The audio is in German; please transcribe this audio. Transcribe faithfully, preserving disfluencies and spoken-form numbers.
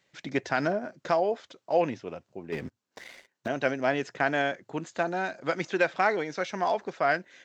vernünftige Tanne kauft, auch nicht so das Problem. Ne, und damit meine ich jetzt keine Kunsttanne. Was mich zu der Frage bringt, ist euch schon mal aufgefallen,